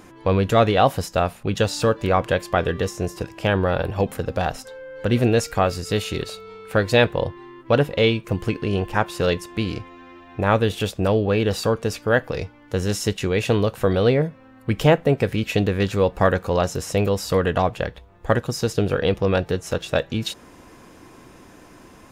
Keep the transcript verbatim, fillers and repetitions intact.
When we draw the alpha stuff, we just sort the objects by their distance to the camera and hope for the best. But even this causes issues. For example, what if A completely encapsulates B? Now there's just no way to sort this correctly. Does this situation look familiar? We can't think of each individual particle as a single sorted object. Particle systems are implemented such that each